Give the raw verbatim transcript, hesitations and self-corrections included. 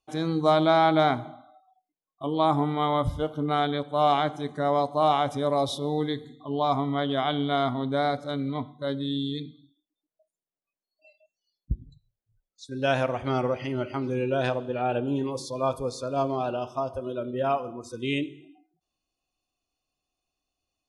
ضلالة. اللهم وفقنا لطاعتك وطاعة رسولك، اللهم اجعلنا هداة مهتدين. بسم الله الرحمن الرحيم، الحمد لله رب العالمين، والصلاة والسلام على خاتم الأنبياء والمرسلين